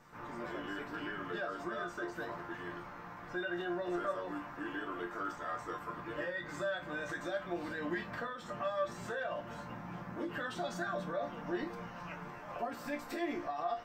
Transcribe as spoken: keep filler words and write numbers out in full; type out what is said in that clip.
Yes, read the sixteen. Say that again, Roland Carlos. We, we literally cursed ourselves from the beginning. Exactly. That's exactly what we did. We cursed ourselves. We cursed ourselves, bro. Read. Verse sixteen. Uh-huh.